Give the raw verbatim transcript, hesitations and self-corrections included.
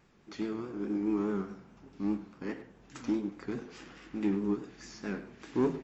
Dua, lima, empat, tiga, dua, satu.